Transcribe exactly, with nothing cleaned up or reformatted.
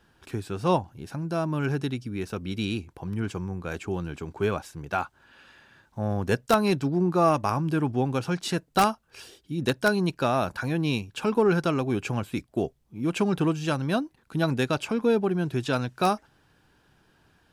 적혀 있어서 이 상담을 해드리기 위해서 미리 법률 전문가의 조언을 좀 구해왔습니다. 어, 내 땅에 누군가 마음대로 무언가를 설치했다? 이 내 땅이니까 당연히 철거를 해달라고 요청할 수 있고, 요청을 들어주지 않으면 그냥 내가 철거해버리면 되지 않을까?